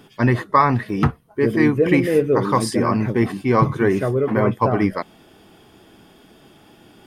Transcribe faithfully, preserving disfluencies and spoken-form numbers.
Yn eich barn chi, beth yw prif achosion beichiogrwydd mewn pobl ifanc?